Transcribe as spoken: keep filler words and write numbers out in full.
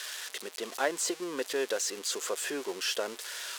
mit dem einzigen Mittel, das ihm zur Verfügung stand,